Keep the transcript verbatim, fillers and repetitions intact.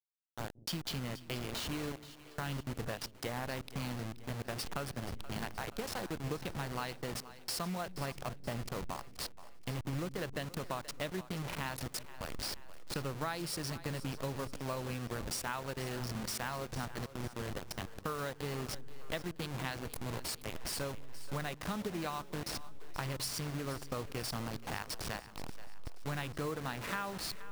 uh, teaching at A S U, trying to be the best dad I can and, and the best husband I can. I, I guess I would look at my life as somewhat like a bento box. And if you look at a bento box, everything has its place. So the rice isn't going to be overflowing where the salad is, and the salad's not going to be where the tempura is. Everything has its little space. So when I come to the office, I have singular focus on my tasks at hand. When I go to my house,